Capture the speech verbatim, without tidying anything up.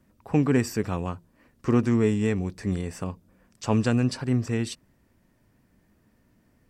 콩그레스가와 브로드웨이의 모퉁이에서 점잖은 차림새의